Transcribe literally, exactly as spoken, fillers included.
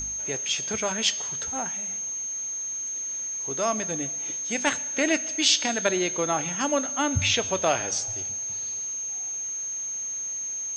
بیاد پیش تو راهش کوتاهه. خدا میدونه یه وقت دلت میشکنه برای یه گناهی، همون آن پیش خدا هستی.